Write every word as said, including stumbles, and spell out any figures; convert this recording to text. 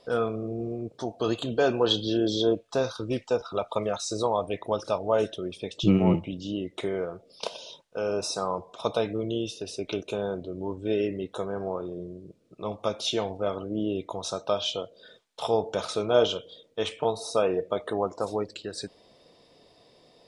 Euh, pour Breaking Bad, moi j'ai j'ai- j'ai peut-être vu peut-être la première saison avec Walter White où effectivement on Hmm. lui dit que euh, c'est un protagoniste et c'est quelqu'un de mauvais, mais quand même on a une empathie envers lui et qu'on s'attache trop au personnage. Et je pense ça, il n'y a pas que Walter White qui a cette